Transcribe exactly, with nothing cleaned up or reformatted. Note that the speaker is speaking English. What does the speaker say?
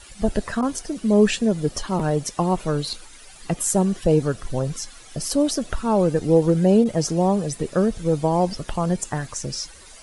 But the constant motion of the tides offers, at some favored points, a source of power that will remain as long as the earth revolves upon its axis.